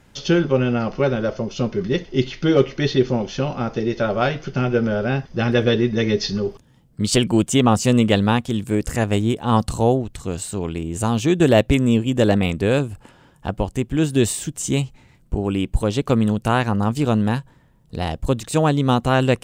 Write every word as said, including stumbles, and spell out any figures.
postule pour un emploi dans la fonction publique et qui peut occuper ses fonctions en télétravail tout en demeurant dans la vallée de la Gatineau. Michel Gauthier mentionne également qu'il veut travailler, entre autres, sur les enjeux de la pénurie de la main-d'œuvre, apporter plus de soutien pour les projets communautaires en environnement, la production alimentaire locale